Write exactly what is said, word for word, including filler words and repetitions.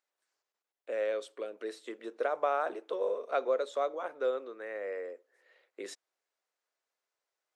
É, os planos para esse tipo de trabalho e tô agora só aguardando, né? Esse